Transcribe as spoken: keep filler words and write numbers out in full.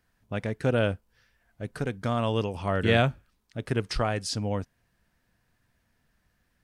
Like I could have, I could have gone a little harder. Yeah. I could have tried some more.